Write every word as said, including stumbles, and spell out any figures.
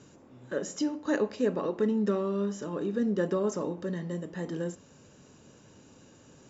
uh, still quite okay about opening doors, or even the doors are open and then the peddlers